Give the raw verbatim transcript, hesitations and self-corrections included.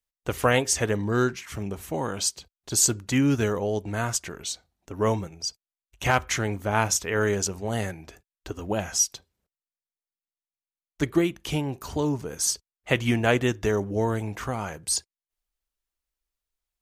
The Franks had emerged from the forest to subdue their old masters, the Romans, capturing vast areas of land to the west. The great King Clovis had united their warring tribes.